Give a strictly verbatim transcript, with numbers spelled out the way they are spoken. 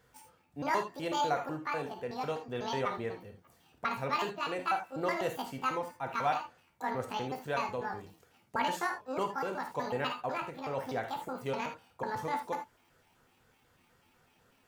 No tiene la culpa del deterioro del medio ambiente. Para salvar el planeta no necesitamos acabar con nuestra industria automóvil. Por eso no podemos condenar a una tecnología que funciona como son